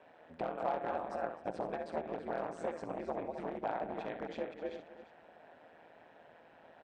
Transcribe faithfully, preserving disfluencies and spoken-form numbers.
Down five rounds. That's the next one is round six, and he's only three back in the championship.